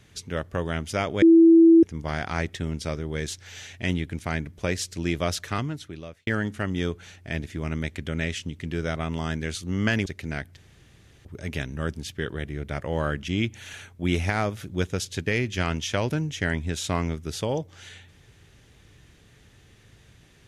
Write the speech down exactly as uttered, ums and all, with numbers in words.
Listen to our programs that way, them via iTunes, other ways, and you can find a place to leave us comments. We love hearing from you, and if you want to make a donation, you can do that online. There's many ways to connect. Again, northern spirit radio dot org. We have with us today John Sheldon sharing his Song of the Soul.